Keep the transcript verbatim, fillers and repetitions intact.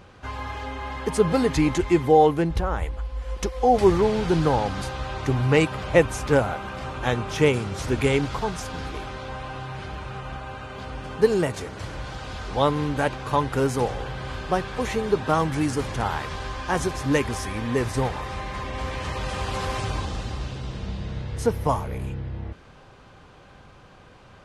Its ability to evolve in time, to overrule the norms, to make heads turn and change the game constantly. The legend, one that conquers all by pushing the boundaries of time as its legacy lives on. Safari.